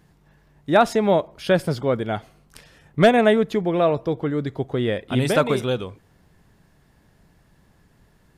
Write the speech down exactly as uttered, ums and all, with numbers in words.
Ja sam imao šesnaest godina. Mene na YouTube gledalo toliko ljudi koliko je. A nisi tako izgledao?